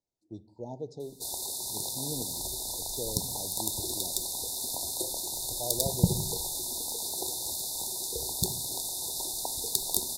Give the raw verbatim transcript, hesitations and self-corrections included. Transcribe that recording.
We gravitate to the community that shares our deepest love. Our love is